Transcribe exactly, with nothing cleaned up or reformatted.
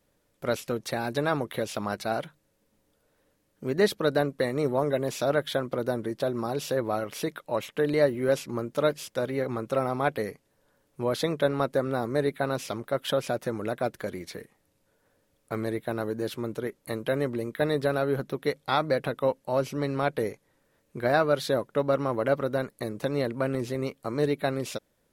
પ્રસ્તુત છે આજના મુખ્ય સમાચાર. વિદેશ પ્રધાન પેની વોંગ અને સંરક્ષણ પ્રધાન રિચર્ડ માર્લ્સે વાર્ષિક ઓસ્ટ્રેલિયા યુએસ મંત્ર સ્તરીય મંત્રણા માટે વોશિંગ્ટનમાં તેમના અમેરિકાના સમકક્ષો સાથે મુલાકાત કરી છે. અમેરિકાના વિદેશ મંત્રી એન્ટની બ્લિન્કને જણાવ્યું હતું કે આ બેઠકો ઓઝમિન માટે ગયા વર્ષે ઓક્ટોબરમાં વડાપ્રધાન એન્થની એલ્બનીઝીની અમેરિકાની